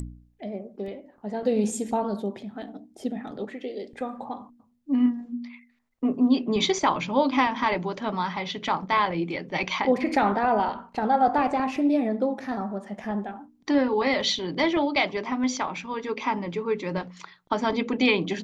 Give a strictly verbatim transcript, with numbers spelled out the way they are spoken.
哎，对，好像对于西方的作品，好像基本上都是这个状况。嗯，你你你是小时候看《哈利波特》吗？还是长大了一点再看？我是长大了，长大了，大家身边人都看，我才看的。对，我也是，但是我感觉他们小时候就看的，就会觉得好像这部电影就是